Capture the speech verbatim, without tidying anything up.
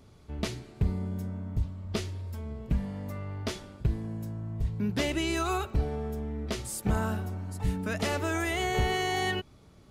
Baby, your smile's forever in